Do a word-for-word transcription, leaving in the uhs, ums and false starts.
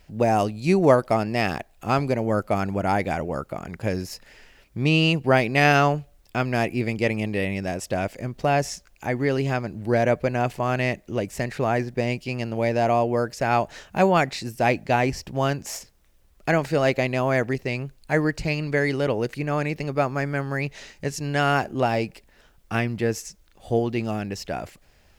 well, you work on that. I'm going to work on what I got to work on, because me right now, I'm not even getting into any of that stuff. And plus, I really haven't read up enough on it, like centralized banking and the way that all works out. I watched Zeitgeist once. I don't feel like I know everything. I retain very little. If you know anything about my memory, it's not like I'm just holding on to stuff.